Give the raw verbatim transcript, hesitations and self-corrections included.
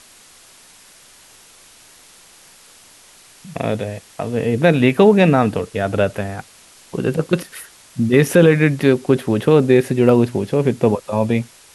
अरे अब इतना लेखकों के नाम थोड़ी याद रहते हैं यार। कुछ ऐसा कुछ देश से रिलेटेड जो कुछ पूछो, देश से जुड़ा कुछ पूछो फिर तो बताओ भी।